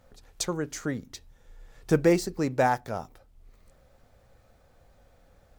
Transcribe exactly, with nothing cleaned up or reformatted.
to retreat, to basically back up.